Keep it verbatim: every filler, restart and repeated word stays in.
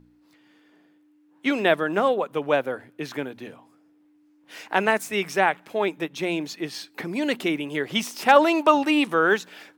You never know what the weather is going to do. And that's the exact point that James is communicating here. He's telling believers,